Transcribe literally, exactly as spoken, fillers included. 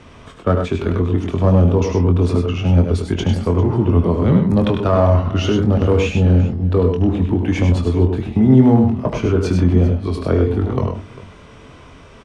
w trakcie tego driftowania doszłoby do zagrożenia bezpieczeństwa w ruchu drogowym, no to ta grzywna rośnie do dwa i pół tysiąca złotych minimum, a przy recydywie zostaje tylko